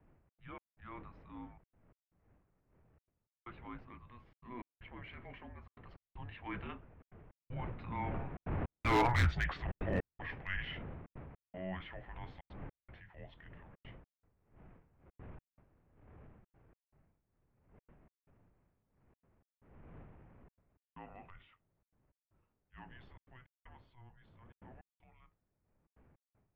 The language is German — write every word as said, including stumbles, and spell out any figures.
Ja, ja, das, äh, ich weiß, also das, äh, ich habe meinem Chef auch schon gesagt, das ist noch nicht heute. Und, ähm, da haben wir jetzt nächste Woche ein Gespräch. Oh, ich hoffe, dass das positiv ausgeht für mich. Ja, mach ich. Ja, wie ist das bei dir? Was, äh, wie ist da die Arbeit so?